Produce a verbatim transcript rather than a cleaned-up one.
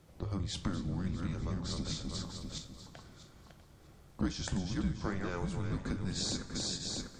The Holy Spirit will really be amongst us. Gracious Lord, we do pray now as we look at this